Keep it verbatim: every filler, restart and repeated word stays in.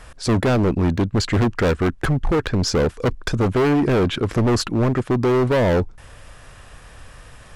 So gallantly did Mister Hoopdriver comport himself up to the very edge of the most wonderful day of all,